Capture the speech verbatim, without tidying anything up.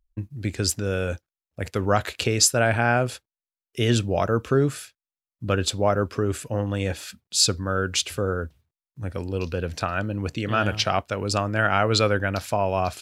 because the like the ruck case that I have is waterproof, but it's waterproof only if submerged for like a little bit of time. And with the amount yeah. of chop that was on there, I was either going to fall off